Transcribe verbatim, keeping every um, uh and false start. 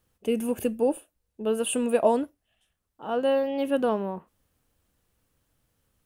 tych dwóch typów, bo zawsze mówię on, ale nie wiadomo.